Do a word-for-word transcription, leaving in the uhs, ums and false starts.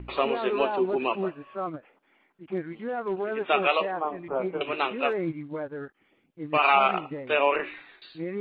Pasamos el mocho Kumapa. Because we do have a weather forecast indicating pure eighty weather in the coming days.